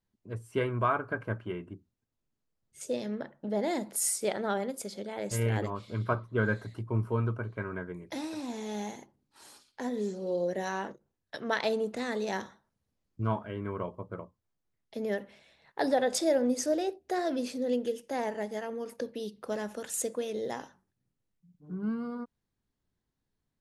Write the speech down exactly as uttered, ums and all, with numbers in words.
eh, sia in barca che a piedi. Sì, ma Venezia, no, Venezia c'è le Eh strade. no, infatti ti ho detto ti confondo perché non è Venezia. Eh, allora, ma è in Italia? No, è in Europa però. È in Eur- Allora, c'era un'isoletta vicino all'Inghilterra che era molto piccola, forse quella. Mm,